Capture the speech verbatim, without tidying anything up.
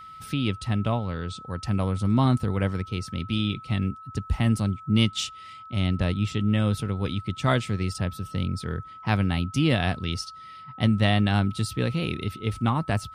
fee of ten dollars or ten dollars a month or whatever the case may be. It can it depends on your niche, and uh, you should know sort of what you could charge for these types of things, or have an idea at least. And then um, just be like, hey, if if not, that's